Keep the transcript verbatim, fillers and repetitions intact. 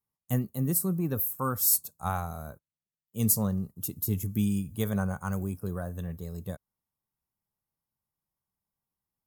and and this would be the first uh, insulin to, to, to be given on a, on a weekly rather than a daily dose.